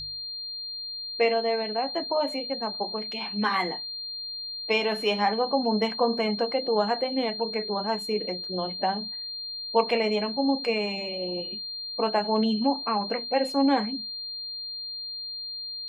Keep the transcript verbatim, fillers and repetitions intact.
Pero de verdad te puedo decir que tampoco es que es mala. Pero si es algo como un descontento que tú vas a tener, porque tú vas a decir, "Esto no están", porque le dieron como que protagonismo a otros personajes